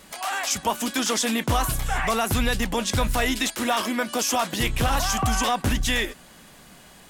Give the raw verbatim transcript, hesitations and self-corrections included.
J'suis pas foutu, j'enchaîne les passes. Dans la zone y'a des bandits comme Faïd et j'pue la rue même quand j'suis habillé classe. J'suis toujours impliqué.